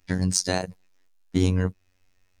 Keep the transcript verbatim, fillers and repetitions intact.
instead being